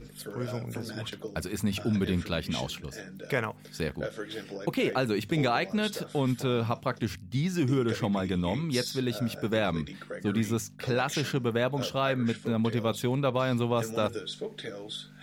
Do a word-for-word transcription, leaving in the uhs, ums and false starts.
Prüfung untersucht. Also ist nicht unbedingt gleich ein Ausschluss. Genau. Sehr gut. Okay, also ich bin geeignet und äh, habe praktisch diese Hürde schon mal genommen. Jetzt will ich mich bewerben. So dieses klassische Bewerbungsschreiben mit einer Motivation dabei und sowas, da